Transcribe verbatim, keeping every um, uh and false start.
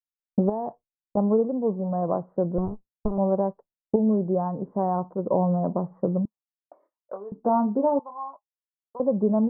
Ve ya moralim bozulmaya başladı. Tam olarak bu muydu yani iş hayatı olmaya başladım. O yüzden biraz daha böyle dinamik